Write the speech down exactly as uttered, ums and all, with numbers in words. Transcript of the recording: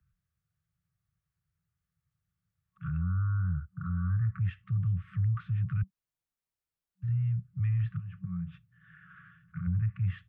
Ah, a área que estuda o fluxo de transporte e meios de transporte. A área que estuda